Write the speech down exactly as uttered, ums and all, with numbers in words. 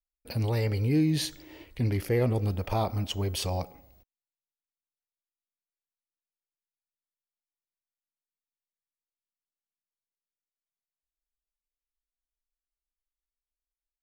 and lambing ewes can be found on the department's website.